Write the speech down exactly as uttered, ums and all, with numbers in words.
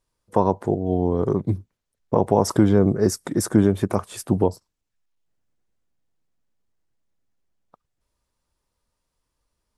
par rapport au, euh, par rapport à ce que j'aime. Est-ce que, est-ce que j'aime cet artiste ou pas?